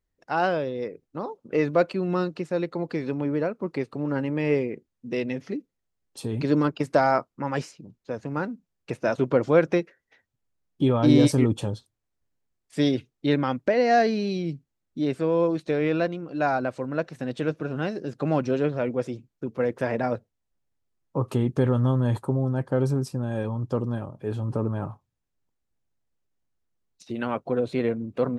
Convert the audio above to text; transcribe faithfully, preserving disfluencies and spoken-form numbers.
Ah, eh, ¿no? Es Baki un man que sale como que se hizo muy viral porque es como un anime de, de Netflix, que Sí. es un man que está mamadísimo. O sea, es un man que está súper fuerte. Y va y Y hace luchas. sí, y el man pelea y, y eso, usted ve el anim- la, la forma en la que están hechos los personajes, es como JoJo's, algo así, súper exagerado. Ok, pero no, no es como una cárcel, sino de un torneo. Es un torneo. Sí, no me acuerdo si era en un torneo.